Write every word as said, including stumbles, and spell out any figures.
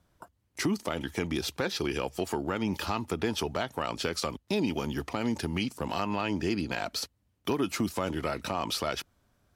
Truthfinder can be especially helpful for running confidential background checks on anyone you're planning to meet from online dating apps. Go to truthfinder dot com slash